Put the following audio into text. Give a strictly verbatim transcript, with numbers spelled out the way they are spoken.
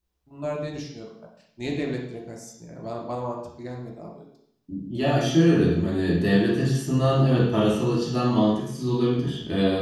Bunlar diye düşünüyorum ben. Niye devlet direkt açsın yani? Bana, bana mantıklı gelmedi abi. Ya şöyle dedim, hani devlet açısından evet parasal açıdan mantıksız olabilir. Ee,